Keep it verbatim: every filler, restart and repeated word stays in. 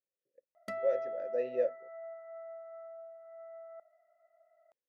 الوقت بقى ضيّق.